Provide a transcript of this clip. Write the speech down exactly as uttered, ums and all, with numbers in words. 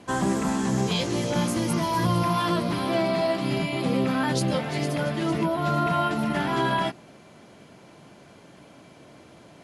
Что придет любовь.